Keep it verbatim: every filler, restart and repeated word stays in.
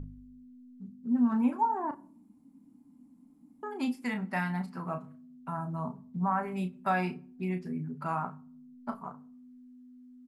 でも日本に生きてるみたいな人が、あの、周りにいっぱいいるというか、なんか、